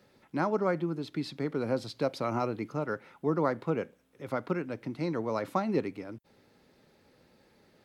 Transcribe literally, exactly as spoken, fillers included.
Now what do I do with this piece of paper that has the steps on how to declutter? Where do I put it? If I put it in a container, will I find it again?